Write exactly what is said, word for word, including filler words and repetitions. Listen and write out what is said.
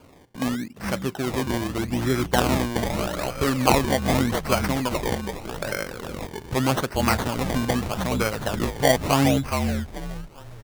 ça peut causer des, des, des irritants, euh, on peut mal comprendre une situation, donc euh, pour moi cette formation-là c'est une bonne façon de, de comprendre